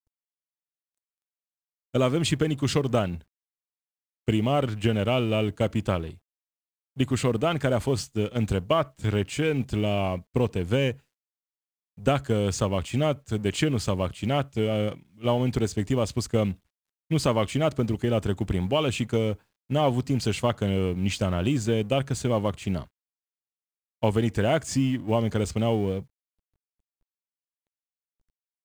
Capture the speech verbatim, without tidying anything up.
Îl avem și pe Nicu Șordan, primar general al capitalei. Nicu Șordan, care a fost întrebat recent la ProTV dacă s-a vaccinat, de ce nu s-a vaccinat. La momentul respectiv a spus că nu s-a vaccinat pentru că el a trecut prin boală și că n-a avut timp să-și facă niște analize, dar că se va vaccina. Au venit reacții, oameni care spuneau